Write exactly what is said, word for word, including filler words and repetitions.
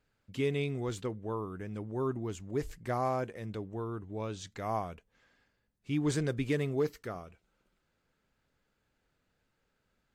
Beginning was the Word, and the Word was with God, and the Word was God. He was in the beginning with God.